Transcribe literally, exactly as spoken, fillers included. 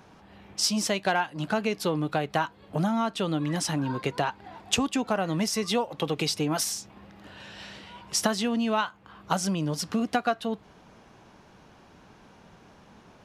震災からにかげつを迎えた女川町の皆さんに向けた町長からのメッセージをお届けしています。スタジオには安住のずぶたか町